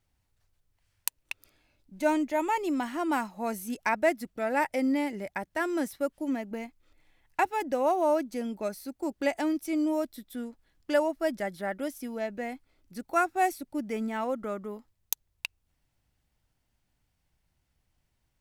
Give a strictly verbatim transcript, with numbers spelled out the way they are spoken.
John Dramani Mahama xɔ zi abe dukplɔla ene le Atamis ƒe ku megbe. Eƒe dɔwɔwɔwo dze ŋgɔ suku kple eŋutinuwo tutu kple woƒe dzadzraɖo si wɔe be dukɔa ƒe sukudenyawo ɖɔ ɖo.